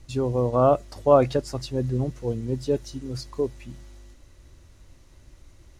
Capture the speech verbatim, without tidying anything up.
mesurera trois à quatre centimètres de long pour une médiastinoscopie.